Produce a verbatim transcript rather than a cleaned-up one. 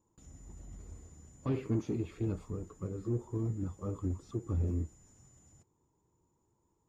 Euch wünsche ich viel Erfolg bei der Suche nach euren Superhelden.